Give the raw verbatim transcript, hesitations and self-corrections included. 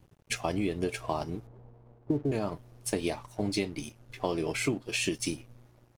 船员的船就这样在亚空间里漂流数个世纪，